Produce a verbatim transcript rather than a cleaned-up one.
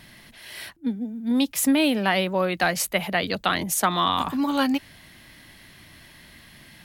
Miksi meillä ei voitaisi tehdä jotain samaa? Me ollaan niin